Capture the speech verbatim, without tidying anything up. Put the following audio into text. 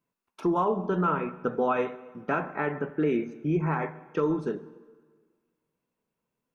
Throughout the night the boy dug at the place he had chosen.